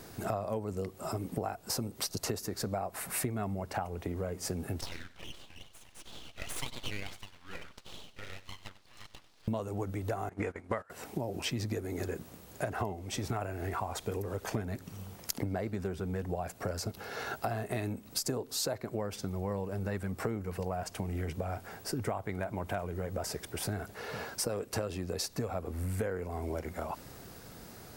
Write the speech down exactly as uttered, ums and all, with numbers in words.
uh, over the um, la some statistics about female mortality rates and, and mother would be dying giving birth. Well, she's giving it at, at home. She's not in any hospital or a clinic. Maybe there's a midwife present, uh, and still second worst in the world, and they've improved over the last twenty years by so dropping that mortality rate by six percent. So it tells you they still have a very long way to go.